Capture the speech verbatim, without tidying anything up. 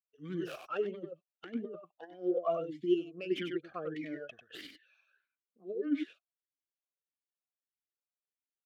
Yeah, I love I love all of the major card characters. Worst